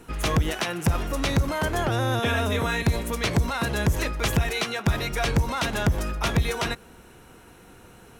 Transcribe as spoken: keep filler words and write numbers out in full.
Throw your hands up for me, woman. You love the whining for me, woman. Slip and slide in your body, girl, woman. I really wanna.